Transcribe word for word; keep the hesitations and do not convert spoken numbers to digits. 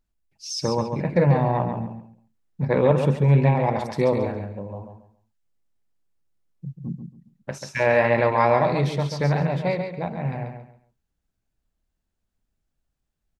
بس هو في الآخر ما ما تقدرش تلوم اللاعب على اختياره يعني هو. بس آه، يعني لو على رأيي الشخصي أنا أنا شايف لا.